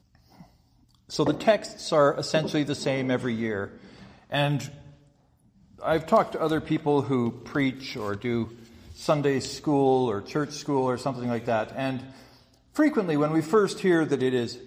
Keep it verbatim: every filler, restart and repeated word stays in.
So the texts are essentially the same every year. And I've talked to other people who preach or do Sunday school or church school or something like that. And frequently when we first hear that it is